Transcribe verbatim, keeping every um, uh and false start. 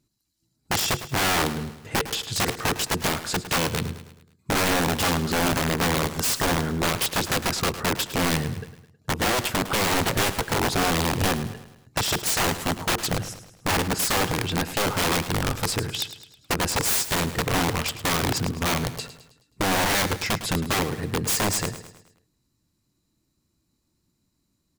The ship rounded and pitched as it approached the docks of Devon. Marion and John sat on the rail of the schooner and watched as the vessel approached land. The voyage from Ireland to Africa was already at an end. The ship sailed from Portsmouth, loaded with soldiers and a few high-ranking officers. The vessel stank of unwashed bodies and vomit. Nearly all the troops on board had been seasick.